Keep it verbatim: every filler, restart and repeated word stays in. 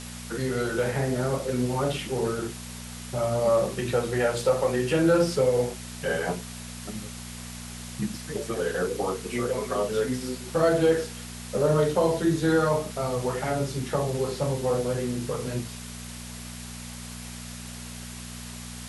either to hang out and watch or uh, because we have stuff on the agenda. So yeah, for the airport construction projects. Projects. Runway twelve three zero. Uh, we're having some trouble with some of our lighting equipment.